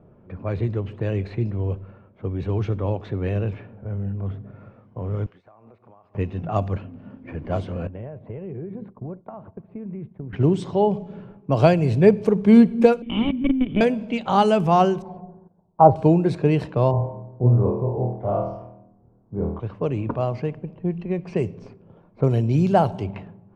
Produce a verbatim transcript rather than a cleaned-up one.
Ich weiß nicht, ob es derige sind, die sowieso schon da gewesen wären, wenn man oder etwas anderes gemacht hätte. Aber es war also ein seriöses Gutachten und ist zum Schluss gekommen, man könne es nicht verbieten, man könnte allenfalls ans Bundesgericht gehen und schauen, ob das wirklich vereinbar ist mit dem heutigen Gesetz. So eine Einladung